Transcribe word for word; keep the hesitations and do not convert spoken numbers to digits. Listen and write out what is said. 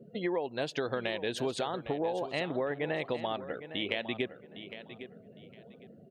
Year-old Nestor Hernandez was on parole and wearing an ankle monitor. He had to get